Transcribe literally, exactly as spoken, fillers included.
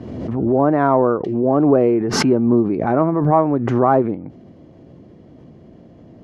one hour one way to see a movie. I don't have a problem with driving.